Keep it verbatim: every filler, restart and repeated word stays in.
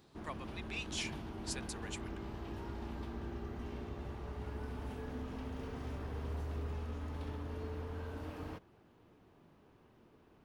Probably beach, he said to Richmond.